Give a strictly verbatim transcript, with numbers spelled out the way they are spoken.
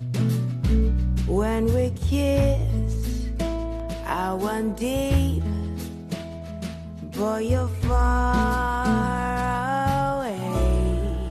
When we kiss, I went deep, but you're far